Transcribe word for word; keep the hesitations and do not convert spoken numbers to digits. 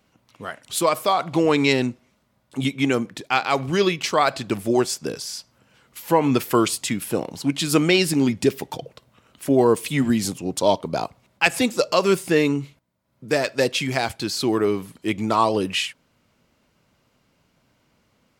Right. So I thought going in, you, you know, I, I really tried to divorce this from the first two films, which is amazingly difficult for a few reasons we'll talk about. I think the other thing that that you have to sort of acknowledge